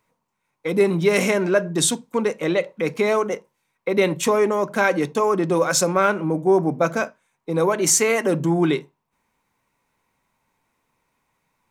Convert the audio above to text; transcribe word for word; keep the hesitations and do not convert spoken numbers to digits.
eɗen jehen ladde sukkunde e leɗɗe kewɗe eɗen coyno kaaƴe towde dow asaman mo goobu baka ina waɗi seeɗa duule